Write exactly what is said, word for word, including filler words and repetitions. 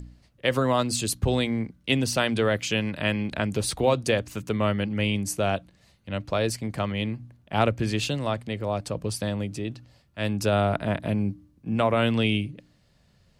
everyone's just pulling in the same direction, and, and the squad depth at the moment means that, you know, players can come in out of position like Nikolai Topor-Stanley did, and uh, and not only